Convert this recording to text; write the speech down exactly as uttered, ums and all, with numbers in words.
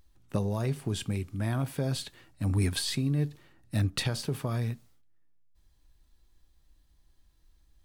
The life was made manifest, and we have seen it and testify it